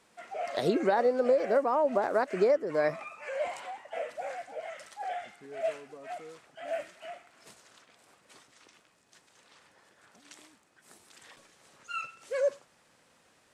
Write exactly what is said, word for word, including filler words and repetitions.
He's right in the middle. They're all right, right together there.